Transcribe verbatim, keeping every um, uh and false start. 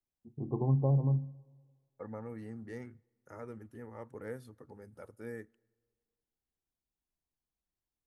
¿Y tú cómo estás, hermano? Hermano, bien, bien. Ah, también te llamaba por eso, para comentarte